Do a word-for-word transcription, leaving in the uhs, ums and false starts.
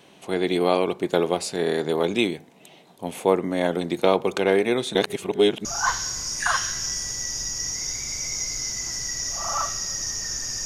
fue derivado al Hospital Base de Valdivia, conforme a lo indicado por Carabineros. Que fue